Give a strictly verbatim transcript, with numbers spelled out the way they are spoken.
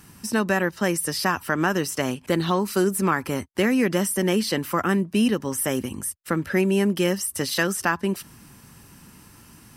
There's no better place to shop for Mother's Day than Whole Foods Market. They're your destination for unbeatable savings, from premium gifts to show-stopping